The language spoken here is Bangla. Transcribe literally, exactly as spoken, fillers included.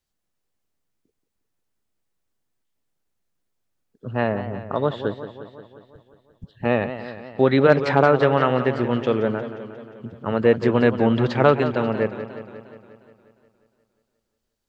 হ্যাঁ হ্যাঁ অবশ্যই। হ্যাঁ, পরিবার ছাড়াও যেমন আমাদের জীবন চলবে না, আমাদের জীবনের বন্ধু ছাড়াও কিন্তু আমাদের